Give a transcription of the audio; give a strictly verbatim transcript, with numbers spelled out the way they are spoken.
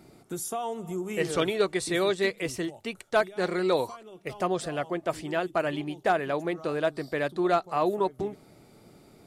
El sonido que se oye es el tic-tac del reloj. Estamos en la cuenta final para limitar el aumento de la temperatura a uno punto